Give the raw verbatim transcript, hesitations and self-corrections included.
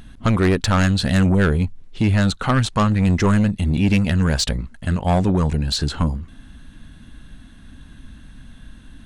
Hungry at times and weary, he has corresponding enjoyment in eating and resting, and all the wilderness is home.